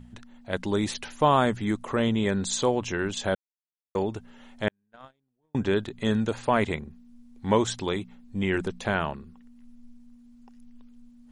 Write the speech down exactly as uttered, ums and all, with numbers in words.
At least five Ukrainian soldiers have been killed and nine wounded in the fighting, mostly near the town.